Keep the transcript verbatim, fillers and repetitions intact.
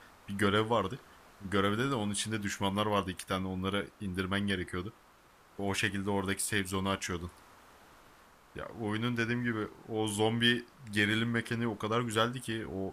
bir görev vardı. Görevde de onun içinde düşmanlar vardı iki tane, onları indirmen gerekiyordu. O şekilde oradaki save zone'u açıyordun. Ya oyunun dediğim gibi o zombi gerilim mekaniği o kadar güzeldi ki, o